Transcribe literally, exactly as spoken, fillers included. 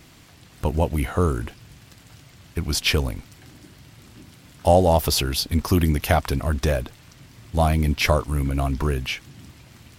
But what we heard, it was chilling. All officers, including the captain, are dead, lying in chart room and on bridge.